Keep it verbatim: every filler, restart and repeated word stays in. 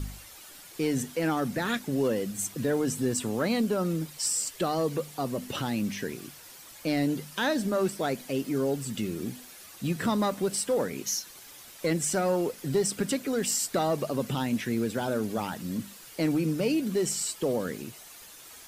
is in our backwoods, there was this random stub of a pine tree. And as most like eight-year-olds do, you come up with stories. And so this particular stub of a pine tree was rather rotten. And we made this story